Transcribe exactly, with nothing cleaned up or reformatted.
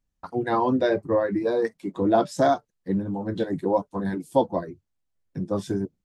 una onda de probabilidades que colapsa en el momento en el que vos pones el foco ahí. Entonces,